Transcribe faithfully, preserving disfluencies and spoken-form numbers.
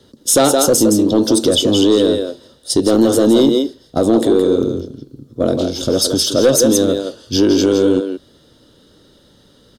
Ça, ça, ça c'est une, une grande chose qui a changé euh, ces dernières années, avant que, euh, voilà, que je traverse ce que je traverse, mais euh, je, je